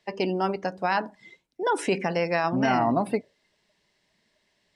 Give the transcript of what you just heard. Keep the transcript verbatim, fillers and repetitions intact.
aquele nome tatuado, não fica legal, né? Não, não fica.